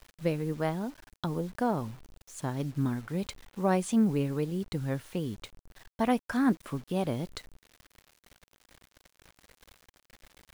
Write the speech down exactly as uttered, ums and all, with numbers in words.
"Very well, I will go," sighed Margaret, rising wearily to her feet. "But I can't forget it."